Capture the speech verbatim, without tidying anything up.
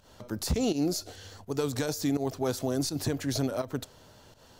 upper teens with those gusty northwest winds and temperatures in the upper